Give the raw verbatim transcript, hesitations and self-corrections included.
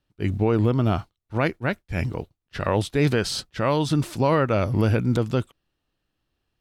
Big Boy Limina, Bright Rectangle, Charles Davis, Charles in Florida, Legend of the